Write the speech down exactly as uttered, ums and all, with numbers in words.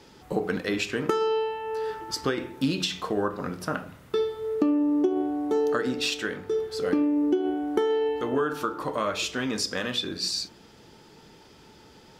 Open A string. Let's play each chord one at a time. Or each string, sorry. The word for uh, string in Spanish is